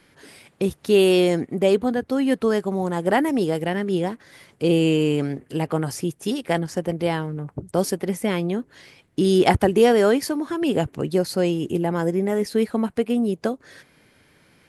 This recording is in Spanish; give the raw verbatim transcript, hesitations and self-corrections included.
Es que de ahí ponte tú, yo tuve como una gran amiga, gran amiga, eh, la conocí chica, no sé, tendría unos doce trece años, y hasta el día de hoy somos amigas, pues yo soy la madrina de su hijo más pequeñito,